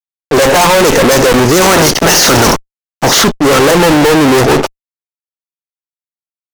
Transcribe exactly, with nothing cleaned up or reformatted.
La parole est à Madame Véronique Massonneau, pour soutenir l'amendement numéro